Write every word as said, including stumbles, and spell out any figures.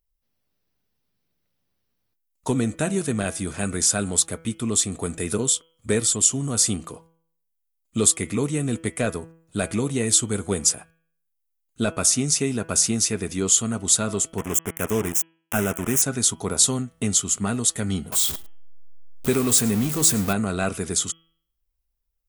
Comentario de Matthew Henry. Salmos capítulo cincuenta y dos, versos uno a cinco. Los que glorian en el pecado, la gloria es su vergüenza. La paciencia y la paciencia de Dios son abusados por los pecadores, a la dureza de su corazón en sus malos caminos. Pero los enemigos en vano alarde de sus